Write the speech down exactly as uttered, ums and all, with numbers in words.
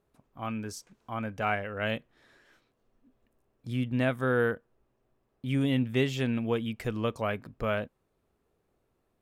on this on a diet, right? You'd never you envision what you could look like, but